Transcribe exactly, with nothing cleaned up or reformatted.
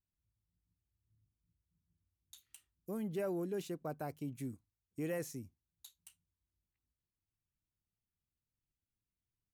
Oúnjẹ wo ló ṣe pàtàkì jù? Ìrẹsì.